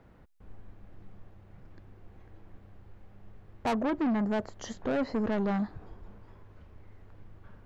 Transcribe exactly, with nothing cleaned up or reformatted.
погода на двадцать шестое февраля